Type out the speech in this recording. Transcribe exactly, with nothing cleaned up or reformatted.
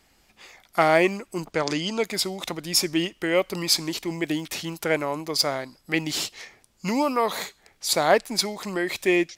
ein und Berliner gesucht, aber diese Wörter müssen nicht unbedingt hintereinander sein. Wenn ich nur noch Seiten suchen möchte,